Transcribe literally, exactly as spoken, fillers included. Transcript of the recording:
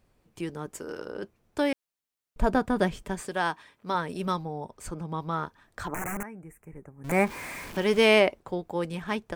っていうのはずっとただただひたすら、まあ今もそのまま変わらないんですけれどもね。それで高校に入った